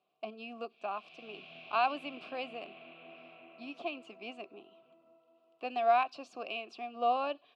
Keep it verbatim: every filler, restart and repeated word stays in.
and you looked after me. I was in prison. You came to visit me. Then the righteous will answer him, Lord,